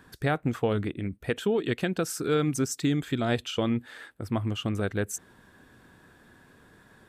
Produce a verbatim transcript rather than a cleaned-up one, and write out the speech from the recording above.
Expertenfolge im Petto. Ihr kennt das ähm, System vielleicht schon. Das machen wir schon seit letztem